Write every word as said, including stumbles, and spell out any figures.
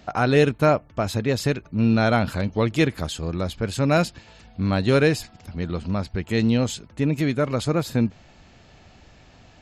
alerta pasaría a ser naranja. En cualquier caso, las personas mayores, también los más pequeños, tienen que evitar las horas centrales